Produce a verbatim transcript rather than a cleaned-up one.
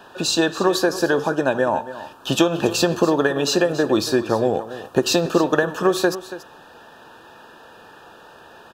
피씨의 프로세스를 확인하며 기존 백신 프로그램이 실행되고 있을 경우 백신 프로그램 프로세스